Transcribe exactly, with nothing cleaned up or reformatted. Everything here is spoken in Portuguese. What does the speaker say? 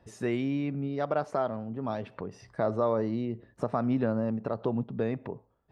Esses aí me abraçaram demais, pô. Esse casal aí, essa família, né, me tratou muito bem, pô.